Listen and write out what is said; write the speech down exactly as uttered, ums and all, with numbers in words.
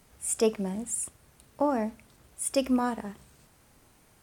stigmas, or stigmata.